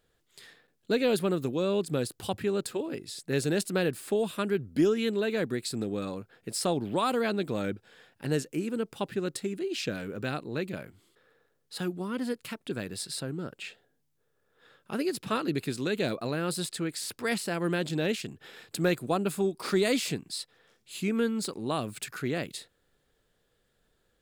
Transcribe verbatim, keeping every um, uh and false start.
Lego is one of the world's most popular toys. There's an estimated four hundred billion Lego bricks in the world. It's sold right around the globe, and there's even a popular T V show about Lego. So why does it captivate us so much? I think it's partly because Lego allows us to express our imagination, to make wonderful creations. Humans love to create.